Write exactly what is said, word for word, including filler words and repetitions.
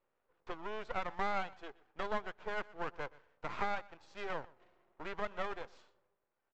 to lose out of mind, to no longer care for, to, to hide, conceal, leave unnoticed.